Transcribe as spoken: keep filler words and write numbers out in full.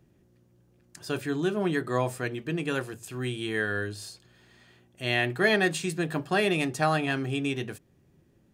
So if you're living with your girlfriend, you've been together for three years, and granted, she's been complaining and telling him he needed to